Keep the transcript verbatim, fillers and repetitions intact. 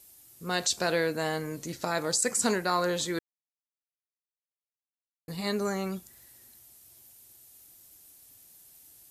much better than the five or six hundred dollars you would handling.